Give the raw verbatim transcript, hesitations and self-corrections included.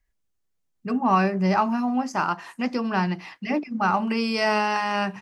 Đúng rồi, thì ông không có sợ. Nói chung là nếu như mà ông đi à,